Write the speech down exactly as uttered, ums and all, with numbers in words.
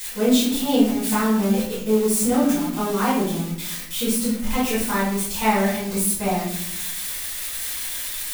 When she came and found that it, it was Snowdrop, alive again, she stood petrified with terror and despair.